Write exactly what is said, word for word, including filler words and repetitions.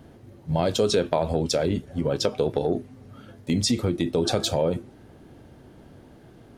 買咗隻八號仔以為執到寶，點知佢跌到七彩